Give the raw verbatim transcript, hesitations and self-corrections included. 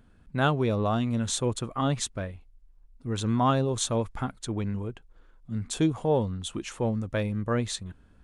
Now we are lying in a sort of ice bay. There is a mile or so of pack to windward, and two horns which form the bay embracing it.